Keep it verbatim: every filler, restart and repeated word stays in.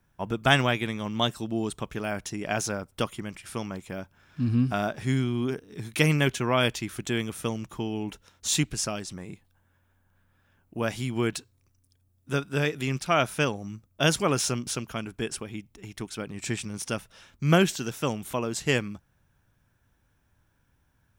I'll be bandwagoning on Michael Moore's popularity as a documentary filmmaker, mm-hmm. uh, who, who gained notoriety for doing a film called Super Size Me, where he would the the the entire film, as well as some some kind of bits where he he talks about nutrition and stuff. Most of the film follows him